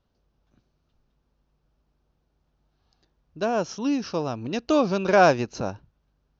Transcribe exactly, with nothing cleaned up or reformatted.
Да, слышала, мне тоже нравится.